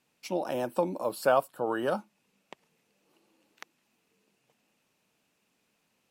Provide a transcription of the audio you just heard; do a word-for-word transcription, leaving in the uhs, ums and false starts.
National anthem of South Korea.